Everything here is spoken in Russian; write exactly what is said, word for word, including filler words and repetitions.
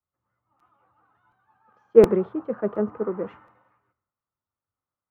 Все грехи — Тихоокеанский рубеж.